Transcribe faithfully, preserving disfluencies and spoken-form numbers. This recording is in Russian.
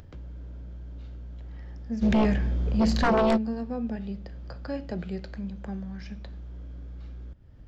Сбер, если у меня голова болит, какая таблетка не поможет?